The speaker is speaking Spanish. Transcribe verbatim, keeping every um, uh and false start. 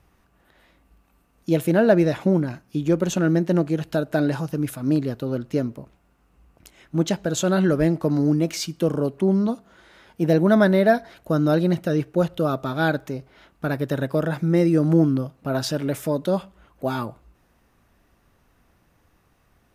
Y al final la vida es una, y yo personalmente no quiero estar tan lejos de mi familia todo el tiempo. Muchas personas lo ven como un éxito rotundo y de alguna manera cuando alguien está dispuesto a pagarte para que te recorras medio mundo para hacerle fotos, ¡wow!